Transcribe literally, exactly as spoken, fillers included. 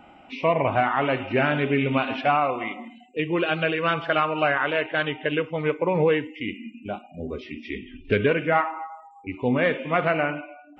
صرها على الجانب المأساوي. يقول أن الإمام سلام الله عليه كان يكلفهم يقرون هو يبكي، لا مو بس يبكي. ترجع الكويت مثلا